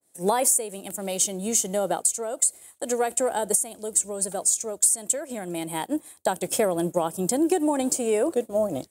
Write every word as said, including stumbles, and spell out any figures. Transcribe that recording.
life-saving information you should know about strokes. The director of the Saint Luke's Roosevelt Stroke Center here in Manhattan, Doctor Carolyn Brockington. Good morning to you. Good morning.